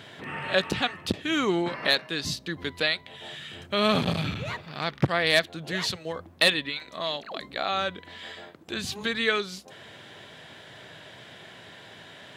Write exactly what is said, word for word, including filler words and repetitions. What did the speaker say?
attempt two at this stupid thing. Ugh, I probably have to do some more editing. Oh my god. This video's